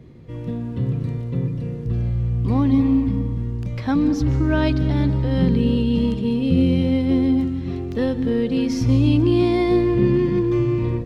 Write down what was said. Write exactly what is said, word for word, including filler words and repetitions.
Morning comes bright and early here, the birdies singing.